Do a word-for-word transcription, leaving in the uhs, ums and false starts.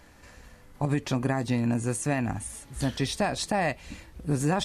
običnog građanina, za sve nas. Znači šta, šta je, zašto